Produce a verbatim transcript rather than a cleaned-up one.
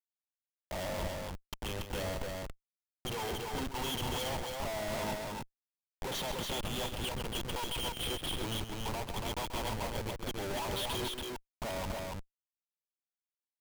And uh, so we believe in Will. Um, let's not say the Yankees are going to be coaching six. We're not going to give up on them like I think people want us to. Um,